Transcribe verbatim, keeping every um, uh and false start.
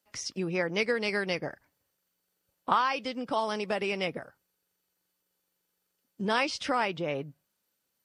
you hear nigger, nigger, nigger. I didn't call anybody a nigger. Nice try, Jade.